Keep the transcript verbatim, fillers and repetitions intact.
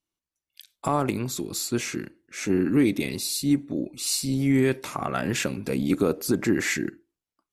阿灵索斯市是瑞典西部西约塔兰省的一个自治市。